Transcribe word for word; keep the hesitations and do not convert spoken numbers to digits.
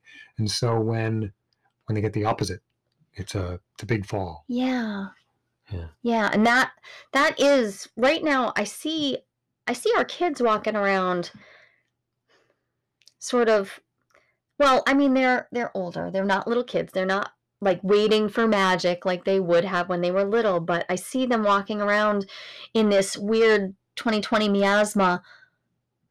And so when when they get the opposite, it's a it's a big fall. Yeah. Yeah. Yeah, and that that is right now I see I see our kids walking around sort of, well, I mean they're they're older. They're not little kids. They're not like waiting for magic like they would have when they were little, but I see them walking around in this weird twenty twenty miasma